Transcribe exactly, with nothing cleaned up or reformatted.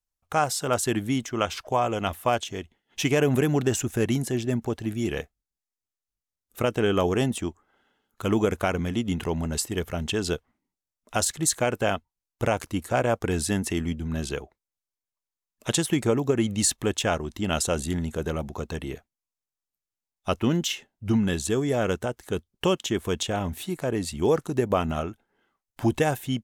acasă, la serviciu, la școală, în afaceri și chiar în vremuri de suferință și de împotrivire. Fratele Laurențiu, călugăr carmelit dintr-o mănăstire franceză, a scris cartea Practicarea prezenței lui Dumnezeu. Acestui călugăr îi displăcea rutina sa zilnică de la bucătărie. Atunci, Dumnezeu i-a arătat că tot ce făcea în fiecare zi, oricât de banal, putea fi